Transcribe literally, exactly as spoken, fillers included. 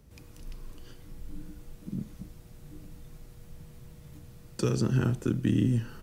Doesn't have to be